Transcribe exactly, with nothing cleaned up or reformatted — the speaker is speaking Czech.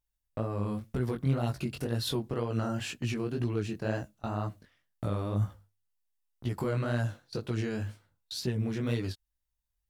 uh, prvotní látky, které jsou pro náš život důležité a uh, děkujeme za to, že si můžeme i vysvětlit.